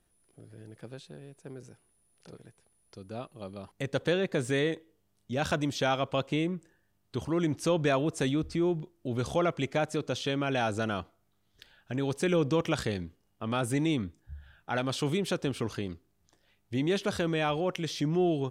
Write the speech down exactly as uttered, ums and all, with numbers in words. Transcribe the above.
ונקווה שיצא מזה תועלת. תודה רבה. את הפרק הזה, יחד עם שאר הפרקים, תוכלו למצוא בערוץ היוטיוב ובכל אפליקציות השמע להאזנה. אני רוצה להודות לכם, המאזינים, על המשובים שאתם שולחים. ואם יש לכם הערות לשימור